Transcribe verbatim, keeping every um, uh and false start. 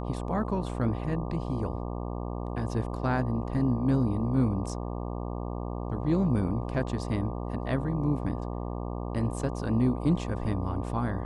He sparkles from head to heel, as if clad in ten million moons. The real moon catches him at every movement and sets a new inch of him on fire.